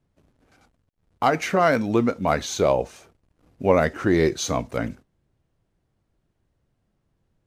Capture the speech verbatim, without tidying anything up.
I try and limit myself when I create something.